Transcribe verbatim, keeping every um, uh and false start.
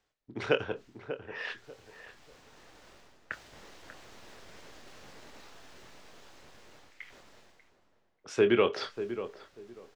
Sebirot. Sebirot. Sebirot.